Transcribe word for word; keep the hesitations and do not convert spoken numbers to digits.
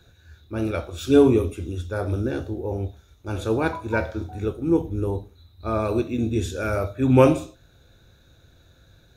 Mang là pusngeu yang chief minister mana tu ong ngan sawat kilat kilat kumno kumno within this uh, few months